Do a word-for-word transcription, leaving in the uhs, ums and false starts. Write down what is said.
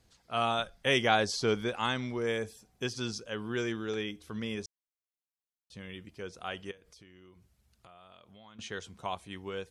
Uh, hey guys, so the, I'm with, this is a really, really, for me, this is an opportunity because I get to, uh, one, share some coffee with